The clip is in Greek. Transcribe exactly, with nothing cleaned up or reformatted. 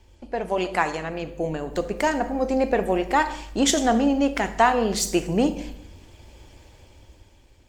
Υπερβολικά, για να μην πούμε ουτοπικά, να πούμε ότι είναι υπερβολικά, ίσως να μην είναι η κατάλληλη στιγμή